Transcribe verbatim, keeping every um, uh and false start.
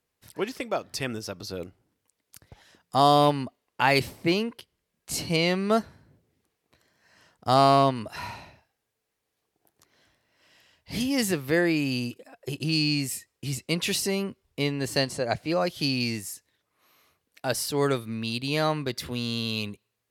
What do you think about Tim this episode? Um, I think Tim. Um, he is a very he's he's interesting in the sense that I feel like he's a sort of medium between